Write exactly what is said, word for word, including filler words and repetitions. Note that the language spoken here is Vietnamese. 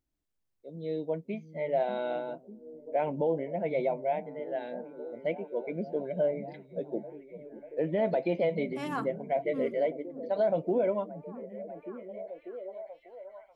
giống như One Piece hay là Dragon Ball thì nó hơi dài dòng ra, cho nên là mình thấy cái của Kimetsu nó hơi hơi cục. Nếu bạn chưa xem thì thì, Thế thì hả? hôm nào xem thì sẽ thấy sắp tới phần cuối rồi đúng không?